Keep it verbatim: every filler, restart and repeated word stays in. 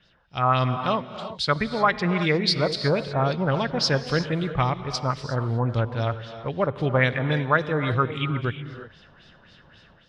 Um, oh, some people like Tahiti eighty, so that's good. Uh, you know, like I said, French indie pop, it's not for everyone, but uh, but what a cool band. And then right there you heard Edie Brick.